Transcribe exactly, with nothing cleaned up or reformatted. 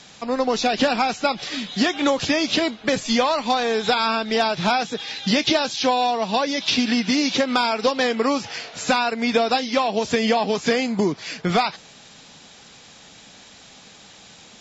ممنون و متشکر هستم. یک نکته‌ای که بسیار حائز اهمیت هست، یکی از شعارهای کلیدی که مردم امروز سر میدادن یا حسین یا حسین بود و